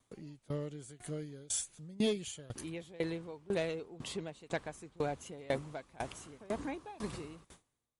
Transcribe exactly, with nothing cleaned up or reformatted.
i to ryzyko jest mniejsze. Jeżeli w ogóle utrzyma się taka sytuacja jak wakacje, to jak najbardziej.